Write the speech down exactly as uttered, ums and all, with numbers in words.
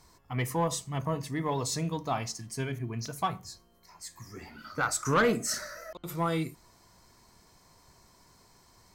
I may force my opponent to re-roll a single dice to determine who wins the fight. That's grim. That's great. For my